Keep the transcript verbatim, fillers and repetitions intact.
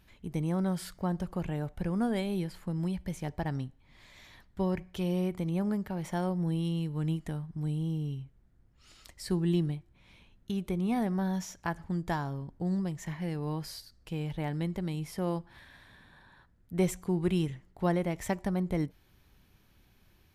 y tenía unos cuantos correos, pero uno de ellos fue muy especial para mí porque tenía un encabezado muy bonito, muy sublime, y tenía además adjuntado un mensaje de voz que realmente me hizo descubrir cuál era exactamente el